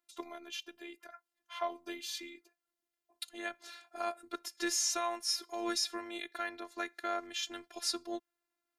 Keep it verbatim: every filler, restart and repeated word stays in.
to manage the data, how they see it. Yeah, uh, but this sounds always for me a kind of like a Mission Impossible.